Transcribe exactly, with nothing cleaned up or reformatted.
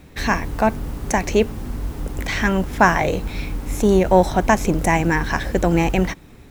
ค่ะก็จากที่ทางฝ่าย ซี อี โอ เขาตัดสินใจมาค่ะคือตรงเนี้ยเอ็ม